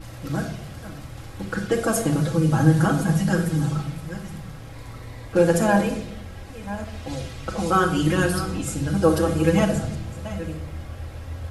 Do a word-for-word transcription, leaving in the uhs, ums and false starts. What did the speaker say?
정말 그때까지 내가 돈이 많을까? 라는 생각이 드는 거야. 그러니까 차라리 어, 건강하게 일을 할 수 있습니다. 근데 어쩌면 일을 해야 되잖아.